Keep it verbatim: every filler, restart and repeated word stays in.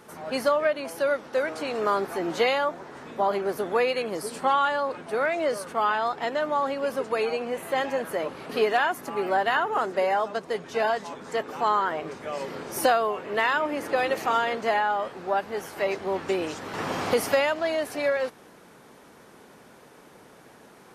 He's already served thirteen months in jail while he was awaiting his trial, during his trial, and then while he was awaiting his sentencing. He had asked to be let out on bail, but the judge declined. So now he's going to find out what his fate will be. His family is here as